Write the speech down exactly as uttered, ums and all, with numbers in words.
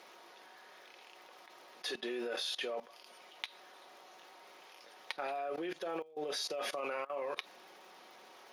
to do this job. Uh, we've done all this stuff on our